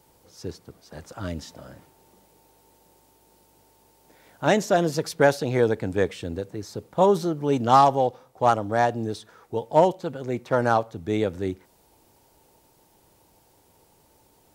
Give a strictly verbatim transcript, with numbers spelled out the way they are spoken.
systems. That's Einstein. Einstein is expressing here the conviction that the supposedly novel quantum randomness will ultimately turn out to be of the